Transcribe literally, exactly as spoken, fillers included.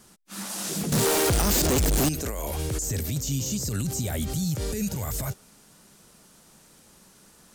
Aftec punct ro. Servicii și soluții I T pentru a face